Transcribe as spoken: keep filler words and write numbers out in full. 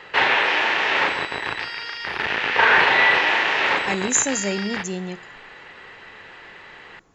алиса займи денег